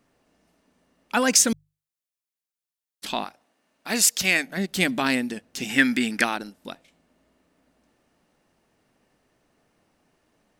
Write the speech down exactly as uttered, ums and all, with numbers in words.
I like some taught. I just can't, I can't buy into to him being God in the flesh.